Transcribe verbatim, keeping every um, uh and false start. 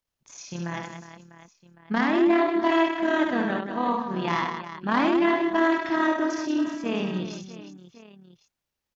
します。マイナンバーカードの交付やマイナンバーカード申請に